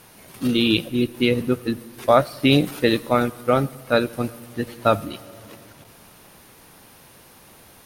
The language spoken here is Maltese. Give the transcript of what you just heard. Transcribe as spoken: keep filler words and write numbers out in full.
Li jittieħdu passi fil-konfront tal-kontestabbli.